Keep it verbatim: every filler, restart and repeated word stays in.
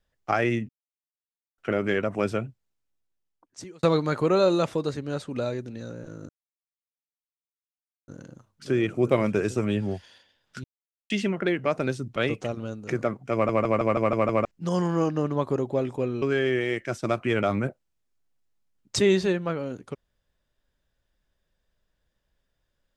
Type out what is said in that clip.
Ay, creo que era, puede ser. Sí, o sea, me acuerdo la, la foto así medio azulada que tenía de, de, Sí, de- de la justamente eso gente. mismo. Muchísimo creepypasta en ese break. Totalmente. Que te te acuerdas, para, para, para, para, para, para, No, no, no, no, no me acuerdo cuál, cuál. de Cazar a Pie Grande. Sí, sí, me acuerdo.